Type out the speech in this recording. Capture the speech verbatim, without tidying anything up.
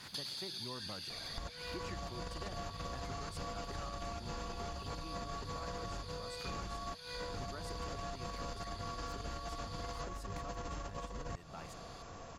that fit your budget. Get your quote today at Progressive dot com. Progressive Casualty Insurance Company affiliates. Price and coverage match limited by